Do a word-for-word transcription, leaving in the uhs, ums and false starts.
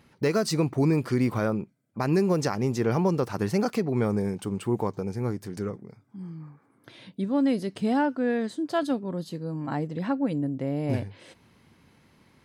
내가 지금 보는 글이 과연 맞는 건지 아닌지를 한 번 더 다들 생각해 보면은 좀 좋을 것 같다는 생각이 들더라고요. 음. 이번에 이제 개학을 순차적으로 지금 아이들이 하고 있는데 네.